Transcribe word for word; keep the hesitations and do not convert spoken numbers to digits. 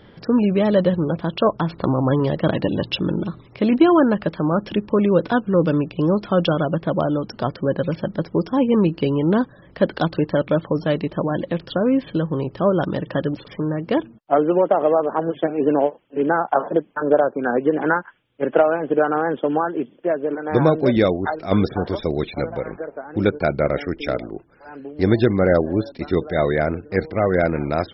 ቱም ሊቢያ ለደህንነታቸው አስተማማኝ ሀገር አይደለችምና ከሊቢያ ዋና ከተማ ትሪፖሊ ወጣ ብሎ በሚገኘው ታውጃራ በተባለው ጥቃቱ በደረሰበት ቦታ የሚገኝና ከጥቃቱ የተረፈው ዛይድ የተባለ ኤርትራዊ ስለ ሁኔታው ለአሜሪካ ድምጽ ሲናገር አዝቦታ ከባብ ሐሙስ ነው ዲና አፍሪካ አንገራቲና እጅንና ኤርትራውያን ሱዳናውያን ሶማል ኢትዮጵያ ዘለና በማቆያው ውስጥ አምስት መቶ ሰዎች ነበር። ሁለት አዳራሾች አሉ። የመጀመሪያው ውስጥ ኢትዮጵያውያን ኤርትራውያንና